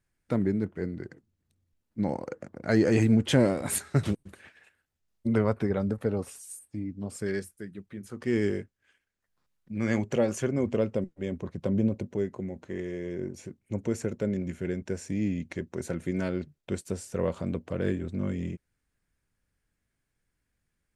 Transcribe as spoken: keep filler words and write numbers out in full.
También depende. No, hay, hay, hay mucha un debate grande, pero sí, no sé, este, yo pienso que neutral, ser neutral también, porque también no te puede como que, se- no puede ser tan indiferente así y que pues al final tú estás trabajando para ellos, ¿no? Y